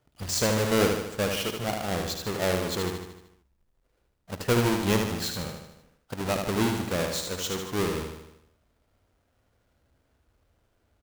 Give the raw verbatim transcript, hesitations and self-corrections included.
and sun and earth, for I shut my eyes till all was over. I tell you the empty sky, I do not believe the gods are so cruel.